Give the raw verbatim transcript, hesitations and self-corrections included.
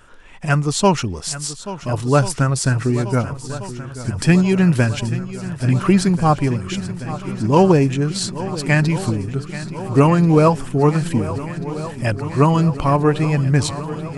and the socialists of less than a century ago. Continued invention, an increasing population, low wages, scanty food, growing wealth for the few, and growing poverty and misery